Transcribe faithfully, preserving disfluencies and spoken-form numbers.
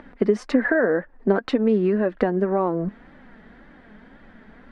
It is to her, not to me, you have done the wrong.